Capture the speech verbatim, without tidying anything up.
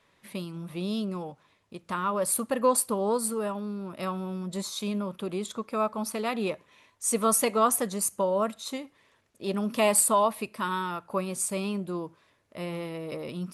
enfim, um vinho e tal. É super gostoso, é um, é um destino turístico que eu aconselharia. Se você gosta de esporte e não quer só ficar conhecendo, é,